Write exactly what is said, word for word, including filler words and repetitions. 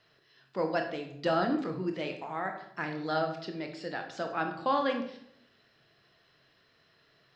For what they've done, for who they are, I love to mix it up. So I'm calling